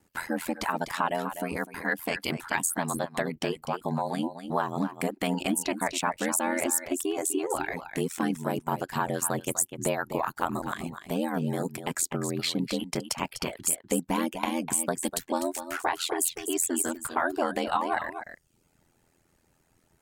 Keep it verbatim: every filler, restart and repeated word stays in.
perfect avocado for your perfect impress them on the third date guacamole? Well, good thing Instacart shoppers are as picky as you are. They find ripe avocados like it's their guac on the line. They are milk expiration date detectives. They bag eggs like the twelve precious pieces of cargo they are.